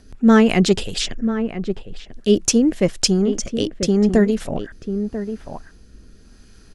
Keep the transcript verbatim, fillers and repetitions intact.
My education. My education. eighteen fifteen to eighteen thirty-four. eighteen thirty-four.